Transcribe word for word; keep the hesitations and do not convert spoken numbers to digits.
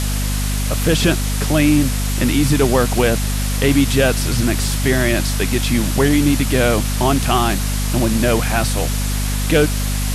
Efficient, clean, and easy to work with, A B Jets is an experience that gets you where you need to go on time and with no hassle. Go